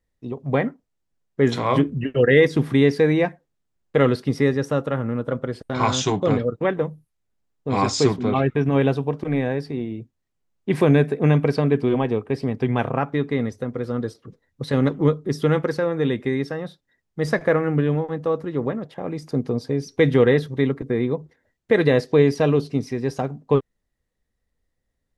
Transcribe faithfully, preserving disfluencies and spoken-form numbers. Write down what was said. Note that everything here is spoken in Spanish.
Y yo, bueno, pues yo, Chao. lloré, sufrí ese día, pero a los quince días ya estaba trabajando en otra empresa Ah, con súper. mejor sueldo. Ah, Entonces, pues uno a súper. veces no ve las oportunidades y, y fue una, una empresa donde tuve mayor crecimiento y más rápido que en esta empresa donde estuve. O sea, una, u- estuve en una empresa donde le dediqué diez años, me sacaron en un momento a otro y yo, bueno, chao, listo. Entonces, pues lloré, sufrí lo que te digo, pero ya después a los quince días ya estaba